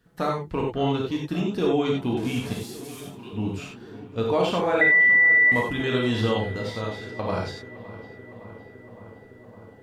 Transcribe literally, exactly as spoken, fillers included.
está propondo aqui trinta e oito itens, produtos. Qual trabalho é uma primeira visão dessa cesta básica?